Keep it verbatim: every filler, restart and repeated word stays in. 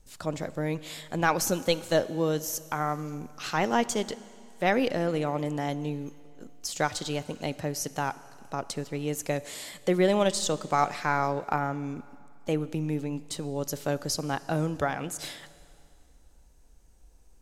contract brewing, and that was something that was um, highlighted very early on in their new strategy. I think they posted that about two or three years ago. They really wanted to talk about how um, they would be moving towards a focus on their own brands.